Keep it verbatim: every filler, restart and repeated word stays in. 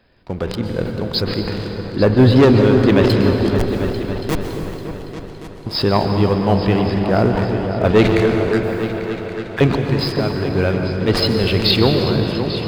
compatible. Donc ça fait la deuxième thématique. C'est l'environnement périphérique avec incontestable de la médecine d'injection.